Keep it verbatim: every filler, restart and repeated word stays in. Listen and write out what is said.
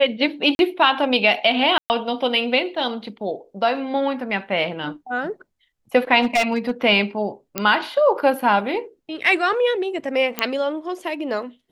E de, e de fato, amiga, é real, eu não tô nem inventando. Tipo, dói muito a minha perna. Hã? Se eu ficar em pé muito tempo, machuca, sabe? É igual a minha amiga também, a Camila não consegue, não.